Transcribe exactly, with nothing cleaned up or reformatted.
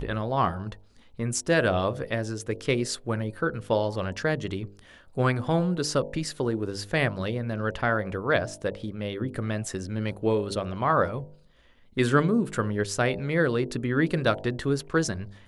and alarmed, instead of, as is the case when a curtain falls on a tragedy, going home to sup peacefully with his family and then retiring to rest that he may recommence his mimic woes on the morrow, is removed from your sight merely to be reconducted to his prison